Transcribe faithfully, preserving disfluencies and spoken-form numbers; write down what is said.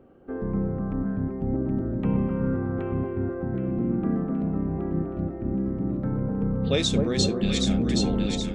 Place abrasive disc on tool.